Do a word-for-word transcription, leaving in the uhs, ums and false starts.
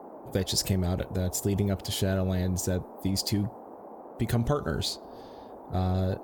that just came out that's leading up to Shadowlands, that these two become partners. Uh,